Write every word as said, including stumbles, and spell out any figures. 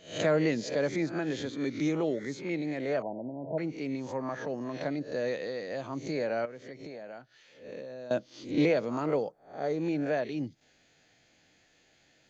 Karolinska. Det finns människor som i biologisk mening är levande, men de tar inte in information, de kan inte eh, hantera och reflektera. Eh, lever man då? I min värld inte.